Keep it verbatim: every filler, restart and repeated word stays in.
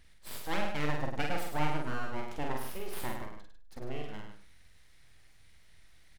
Straight out of the biggest wagon hour came a sea serpent to meet her.